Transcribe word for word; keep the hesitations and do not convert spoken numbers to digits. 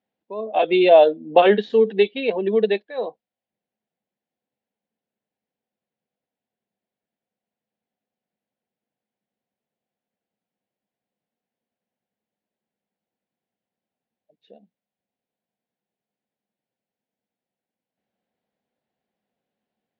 वो अभी अ, bird suit देखी है? हॉलीवुड देखते हो? अच्छा।